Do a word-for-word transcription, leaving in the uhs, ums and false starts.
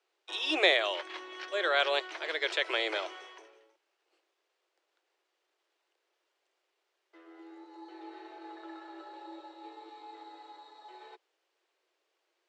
Email. Later, Adelie. I gotta go check my email.